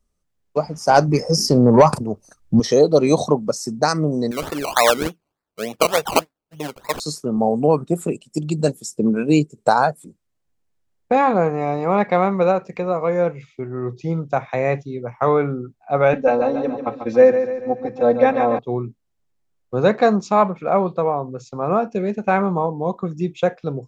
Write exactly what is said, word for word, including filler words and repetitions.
الواحد ساعات بيحس انه لوحده ومش هيقدر يخرج، بس الدعم من الناس اللي حواليه ومتابعة حد متخصص للموضوع بتفرق كتير جدا في استمرارية التعافي. فعلا يعني، وانا كمان بدأت كده اغير في الروتين بتاع حياتي، بحاول ابعد عن اي محفزات ممكن ترجعني على طول. وده كان صعب في الاول طبعا، بس مع الوقت بقيت اتعامل مع المواقف دي بشكل